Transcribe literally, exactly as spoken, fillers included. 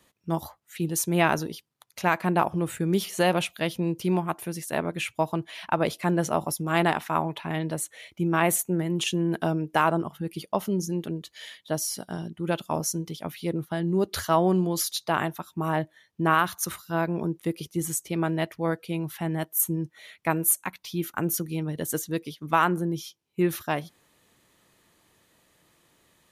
noch vieles mehr. Also ich klar kann da auch nur für mich selber sprechen. Timo hat für sich selber gesprochen, aber ich kann das auch aus meiner Erfahrung teilen, dass die meisten Menschen ähm, da dann auch wirklich offen sind und dass äh, du da draußen dich auf jeden Fall nur trauen musst, da einfach mal nachzufragen und wirklich dieses Thema Networking, Vernetzen ganz aktiv anzugehen, weil das ist wirklich wahnsinnig hilfreich.